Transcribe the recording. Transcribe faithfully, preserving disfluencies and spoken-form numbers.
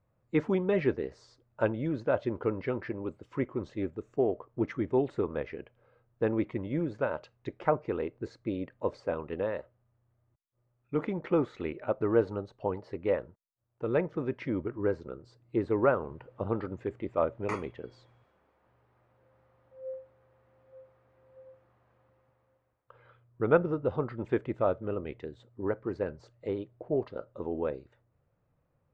If we measure this and use that in conjunction with the frequency of the fork, which we've also measured, then we can use that to calculate the speed of sound in air. Looking closely at the resonance points again, the length of the tube at resonance is around one hundred fifty-five millimeters. Remember that the one hundred fifty-five millimeters represents a quarter of a wave.